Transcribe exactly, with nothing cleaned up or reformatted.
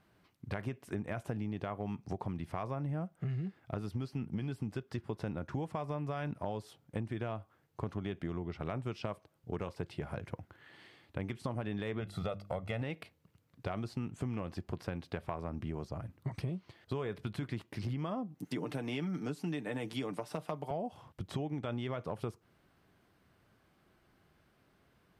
Da geht es in erster Linie darum, wo kommen die Fasern her? Mhm. Also es müssen mindestens siebzig Prozent Naturfasern sein, aus entweder kontrolliert biologischer Landwirtschaft oder aus der Tierhaltung. Dann gibt es nochmal den Labelzusatz Organic. Da müssen fünfundneunzig Prozent der Fasern bio sein. Okay. So, jetzt bezüglich Klima. Die Unternehmen müssen den Energie- und Wasserverbrauch, bezogen dann jeweils auf das